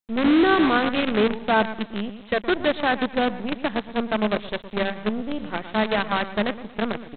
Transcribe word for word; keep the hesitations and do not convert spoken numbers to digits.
मुन्ना मांगे मेन्सार् इति चतुर्दशाधिकद्विसहस्रं तमवर्षस्य हिन्दीभाषायाः चलच्चित्रमस्ति।